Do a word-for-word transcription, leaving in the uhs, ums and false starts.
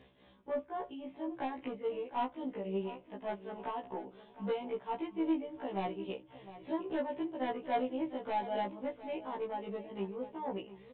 उसका ई श्रम कार्ड के जरिए आकलन कर रही है तथा श्रम कार्ड को बैंक खाते से भी लिंक करवा रही है। श्रम प्रवर्तन पदाधिकारी ने सरकार द्वारा भविष्य में आने वाली विभिन्न योजनाओं में